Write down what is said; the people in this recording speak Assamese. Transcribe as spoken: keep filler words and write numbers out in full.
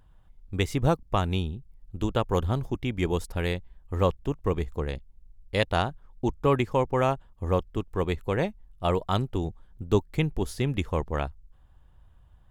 বেছিভাগ পানী দুটা প্ৰধান সুঁতি ব্যৱস্থাৰে হ্ৰদটোত প্ৰৱেশ কৰে, এটা উত্তৰ দিশৰ পৰা হ্ৰদটোত প্ৰৱেশ কৰে আৰু আনটো দক্ষিণ-পশ্চিম দিশৰ পৰা।